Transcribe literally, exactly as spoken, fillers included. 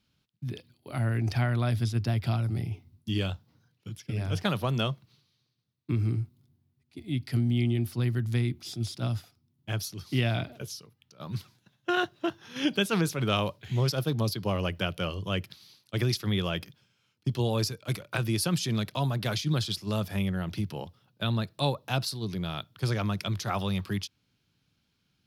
th- our entire life is a dichotomy. Yeah, that's kind of, yeah. that's kind of fun though. Mm-hmm. C- communion flavored vapes and stuff. Absolutely. Yeah, that's so dumb. That stuff is funny though. Most I think most people are like that though. Like, like at least for me, like people always like have the assumption like, oh my gosh, you must just love hanging around people. And I'm like, oh, absolutely not. Because like I'm like I'm traveling and preaching.